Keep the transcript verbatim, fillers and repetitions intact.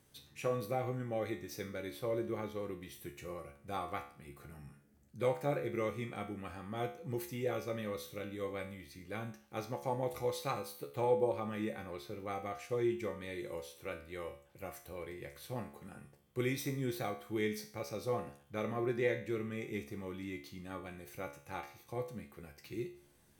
شانزدهم ماه دسامبر سال دو هزار و بیست و چهار دعوت می کنم. دکتر ابراهیم ابو محمد مفتی اعظم استرالیا و نیوزیلند از مقامات خواسته است تا با همه عناصر و بخش‌های جامعه استرالیا رفتار یکسان کنند. پلیس نیو ساوت ویلز پس از آن در مورد یک جرم احتمالی کینه و نفرت تحقیقات می کند که